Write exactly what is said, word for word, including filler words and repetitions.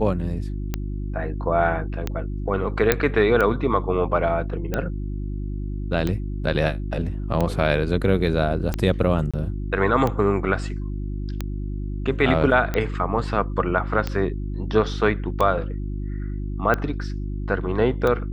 pones. Tal cual, tal cual. Bueno, ¿querés que te diga la última como para terminar? Dale, dale, dale. Vamos a Bueno, ver, yo creo que ya, ya estoy aprobando. ¿Eh? terminamos con un clásico. ¿Qué A ver. película es famosa por la frase Yo soy tu padre? Matrix, Terminator,